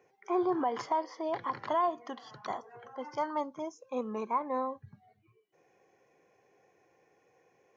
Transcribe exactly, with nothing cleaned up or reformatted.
El embalsarse atrae turistas, especialmente en verano.